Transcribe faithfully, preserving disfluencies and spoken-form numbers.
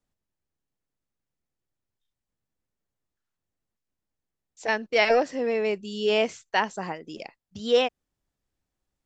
Santiago se bebe diez tazas al día.